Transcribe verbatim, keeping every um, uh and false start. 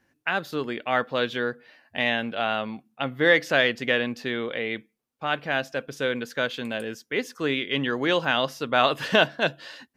Absolutely our pleasure. And um, I'm very excited to get into a podcast episode and discussion that is basically in your wheelhouse about